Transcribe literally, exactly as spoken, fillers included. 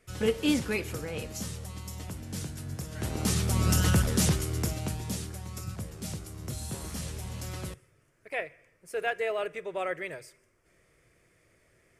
but it is great for raves. Okay, so that day a lot of people bought Arduinos.